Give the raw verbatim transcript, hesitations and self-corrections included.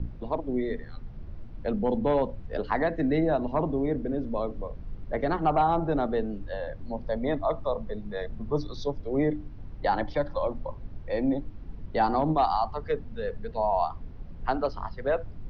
الهاردوير يعني البوردات، الحاجات اللي هي الهاردوير بنسبه اكبر. لكن احنا بقى عندنا بن مهتمين اكتر بالجزء السوفت وير يعني بشكل اكبر، فاهمني؟ يعني هم اعتقد بتوع هندسه حاسبات